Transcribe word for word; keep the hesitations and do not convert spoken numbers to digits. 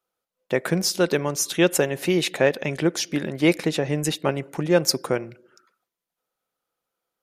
Der Künstler demonstriert seine Fähigkeit, ein Glücksspiel in jeglicher Hinsicht manipulieren zu können.